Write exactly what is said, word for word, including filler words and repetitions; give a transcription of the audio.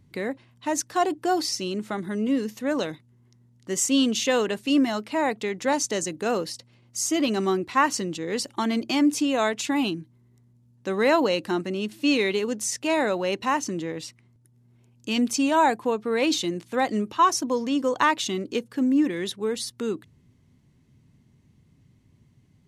has cut a ghost scene from her new thriller. The scene showed a female character dressed as a ghost, sitting among passengers on an M T R train. The railway company feared it would scare away passengers. M T R Corporation threatened possible legal action if commuters were spooked.